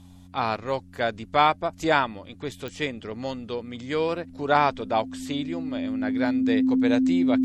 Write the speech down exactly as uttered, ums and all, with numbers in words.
a Rocca di Papa. Siamo in questo centro Mondo Migliore, curato da Auxilium, è una grande cooperativa